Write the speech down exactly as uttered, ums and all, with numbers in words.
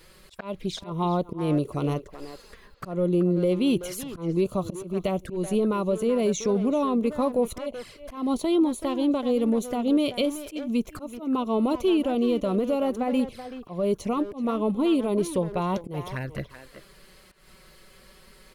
شر پیشنهاد نمی کند. کارولین لویت، سخنگوی کاخ سفید، در توضیح مواضع رئیس جمهور آمریکا گفته تماس‌های مستقیم و غیر مستقیم استیو ویتکاف با مقامات ایرانی ادامه دارد، ولی آقای ترامپ با مقام‌های ایرانی صحبت نکرده.